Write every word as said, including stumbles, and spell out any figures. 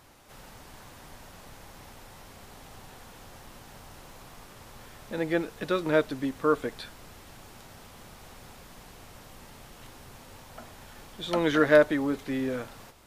And again, it doesn't have to be perfect. As long as you're happy with the uh,